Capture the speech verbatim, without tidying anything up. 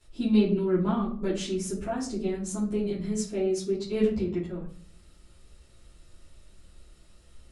He made no remark, but she surprised again something in his face which irritated her.